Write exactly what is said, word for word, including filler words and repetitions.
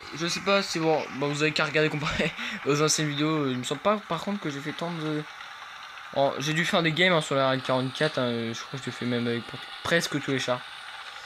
je sais pas si bon, bah, vous avez qu'à regarder comparé aux anciennes vidéos. Il me semble pas par contre que j'ai fait tant de... J'ai dû faire des games hein, sur la R quarante-quatre, hein, je crois que je l'ai fait même avec presque tous les chars.